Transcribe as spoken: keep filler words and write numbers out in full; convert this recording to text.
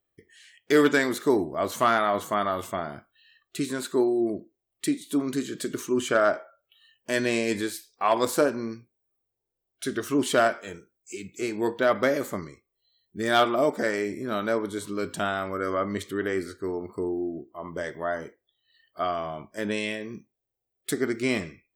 Everything was cool. I was fine. I was fine. I was fine. Teaching school, teach student teacher took the flu shot, and then just all of a sudden took the flu shot, and it, it worked out bad for me. Then I was like, okay, you know, that was just a little time, whatever. I missed three days of school. I'm cool. I'm back right. Um, and then took it again.